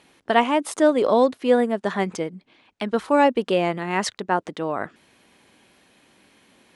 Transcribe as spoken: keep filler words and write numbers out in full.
But I had still the old feeling of the hunted, and before I began, I asked about the door.